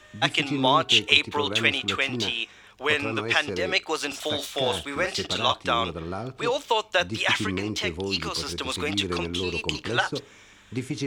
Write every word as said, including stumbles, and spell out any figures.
Back in March, April twenty twenty, when the pandemic was in full force, we went into lockdown. We all thought that the African tech ecosystem was going to completely collapse.